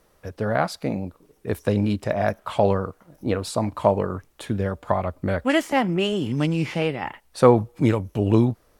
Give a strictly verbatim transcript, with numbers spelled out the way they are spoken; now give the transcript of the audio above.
They're asking if they need to add color, you know, some color to their product mix. What does that mean when you say that? So, you know, blue